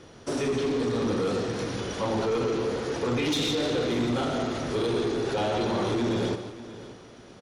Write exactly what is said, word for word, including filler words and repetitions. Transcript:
എന്നുള്ളത് നമുക്ക് പ്രതീക്ഷിക്കാൻ കഴിയുന്ന ഒരു കാര്യമാണ് ഇതിന്.